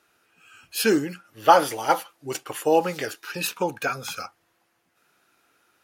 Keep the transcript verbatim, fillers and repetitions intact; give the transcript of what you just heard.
Soon Vaslav was performing as principal dancer.